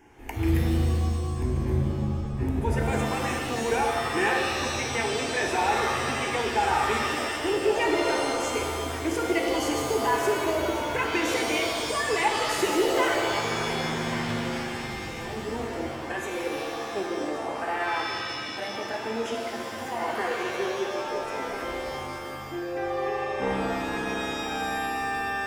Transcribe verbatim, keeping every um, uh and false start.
Você faz uma leitura, né, do que é um empresário, do que é um cara rico. Eu não queria nunca com você. Eu só queria que você estudasse um pouco para perceber qual é o seu lugar. Um grupo brasileiro reunido para encontrar com o mexicano.